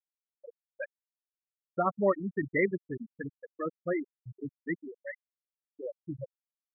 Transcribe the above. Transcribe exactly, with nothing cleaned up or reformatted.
Sophomore Ethan Davidson finished in first place in the individual race.